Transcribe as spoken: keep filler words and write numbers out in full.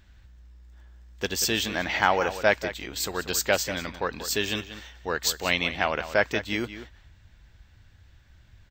the decision and how it affected you. So we're discussing an important decision, we're explaining how it affected you.